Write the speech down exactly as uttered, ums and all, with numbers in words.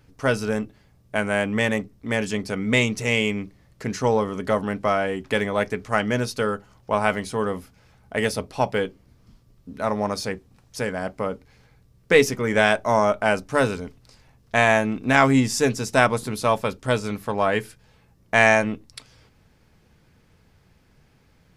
president and then man- managing to maintain control over the government by getting elected prime minister while having sort of, I guess, a puppet, I don't want to say say that, but basically that uh, as president. And now he's since established himself as president for life. And